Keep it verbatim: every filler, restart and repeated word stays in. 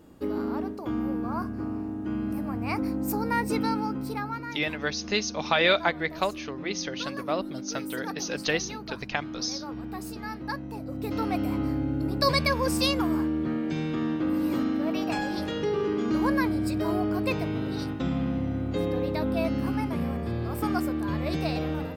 The university's Ohio Agricultural Research and Development Center is adjacent to the campus.